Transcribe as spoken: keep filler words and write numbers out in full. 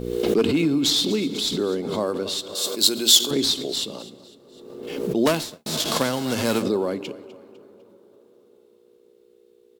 But he who sleeps during harvest is a disgraceful son. Blessings crown the head of the righteous.